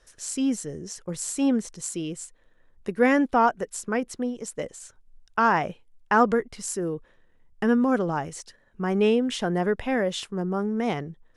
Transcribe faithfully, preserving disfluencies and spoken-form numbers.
ceases, or seems to cease, the grand thought that smites me is this: I, Albert Tissu, am immortalized. My name shall never perish from among men.